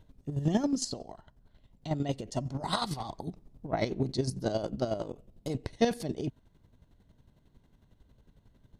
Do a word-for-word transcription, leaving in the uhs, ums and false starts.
them soar and make it to Bravo, right, which is the the epiphany